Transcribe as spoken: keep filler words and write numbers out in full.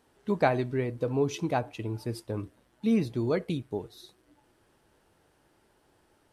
To calibrate the motion capturing system, please do a T-pose.